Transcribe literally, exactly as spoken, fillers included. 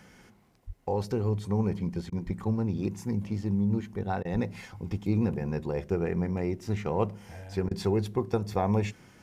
Austria hat es noch nicht hinter sich und die kommen jetzt in diese Minusspirale rein und die Gegner werden nicht leichter, weil wenn man jetzt schaut, ja. sie haben mit Salzburg dann zweimal